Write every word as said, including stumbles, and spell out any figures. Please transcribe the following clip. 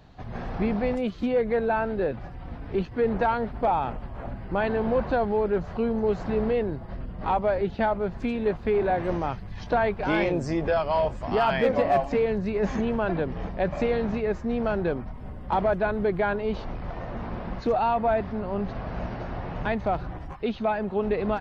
Wie bin ich hier gelandet? Ich bin dankbar. Meine Mutter wurde früh Muslimin, aber ich habe viele Fehler gemacht. Steig ein. Gehen Sie darauf ein. Ja, bitte erzählen Sie es niemandem. Erzählen Sie es niemandem. Aber dann begann ich zu arbeiten und einfach, ich war im Grunde immer